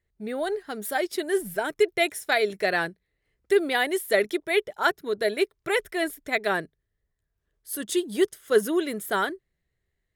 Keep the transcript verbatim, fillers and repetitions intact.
میون ہمساے چھنہٕ زانٛہہ تہ ٹیکس فایل کران تہٕ میٛانہ سڑکہ پیٹھ اتھ متعلق پریتھ کٲنسہ تھیکان۔ سہ چھ یُتھ فضوٗل انسان۔